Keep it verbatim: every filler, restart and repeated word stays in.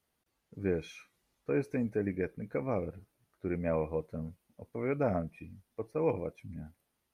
Wiesz, to jest ten inteligentny kawaler, który miał ochotę — opowiadałam ci — pocałować mnie.